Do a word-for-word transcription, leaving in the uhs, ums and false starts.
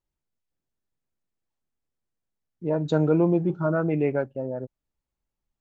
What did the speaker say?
यार जंगलों में भी खाना मिलेगा क्या यार?